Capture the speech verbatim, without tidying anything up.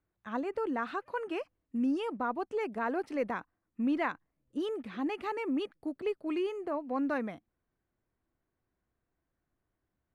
ᱟᱞᱮ ᱫᱚ ᱞᱟᱦᱟ ᱠᱷᱚᱱ ᱜᱮ ᱱᱤᱭᱟᱹ ᱵᱟᱵᱚᱫ ᱞᱮ ᱜᱟᱞᱚᱪ ᱞᱮᱫᱟ ᱾ ᱢᱤᱨᱟ, ᱤᱧ ᱜᱷᱟᱱᱮ ᱜᱷᱟᱱᱮ ᱢᱤᱫ ᱠᱩᱠᱞᱤ ᱠᱩᱞᱤᱭᱤᱧ ᱫᱚ ᱵᱚᱱᱫᱚᱭ ᱢᱮ ᱾